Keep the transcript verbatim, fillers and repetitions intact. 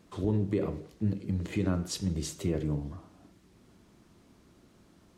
Hohen Beamten im Finanzministerium.